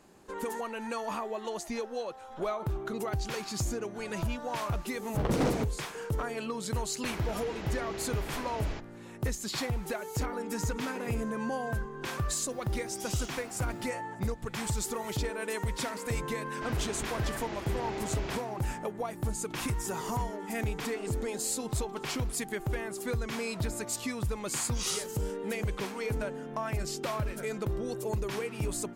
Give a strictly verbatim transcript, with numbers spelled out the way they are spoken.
Don't wanna know how I lost the award. Well, congratulations to the winner, he won. I give him applause. I ain't losing no sleep or holding down to the floor. It's a shame that talent doesn't matter anymore. So I guess that's the thanks I get. No producers throwing shit at every chance they get. I'm just watching from my throne cause I'm grown. A wife and some kids at home. Any day it's been suits over troops. If your fans feeling me, just excuse the masseuse. Yes, name a career that I ain't started. In the booth on the radio,